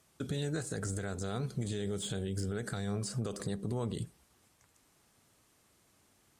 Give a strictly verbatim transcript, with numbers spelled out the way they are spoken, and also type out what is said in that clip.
Skrzypienie desek zdradza, gdzie jego trzewik, zwlekając, dotknie podłogi.